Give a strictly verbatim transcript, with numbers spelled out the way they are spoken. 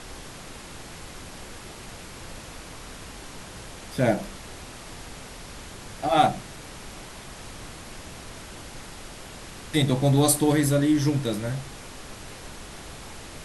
Certo. Ah, sim, tô com duas torres ali juntas, né?